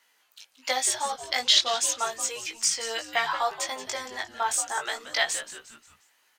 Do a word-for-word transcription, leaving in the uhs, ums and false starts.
Deshalb entschloss man sich zu erhaltenden Maßnahmen des